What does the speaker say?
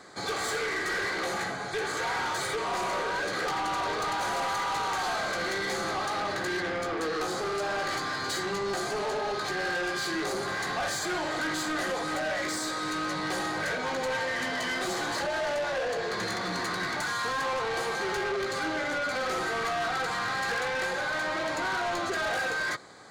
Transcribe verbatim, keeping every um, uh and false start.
I still picture your face and the way you used to take roses in a glass, dead and well dead.